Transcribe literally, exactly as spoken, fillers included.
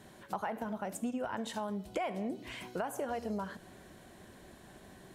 auch einfach noch als Video anschauen, denn was wir heute machen,